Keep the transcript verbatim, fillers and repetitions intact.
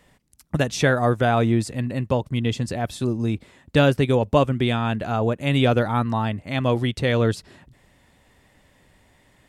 that share our values, and, and Bulk Munitions absolutely does. They go above and beyond uh, what any other online ammo retailers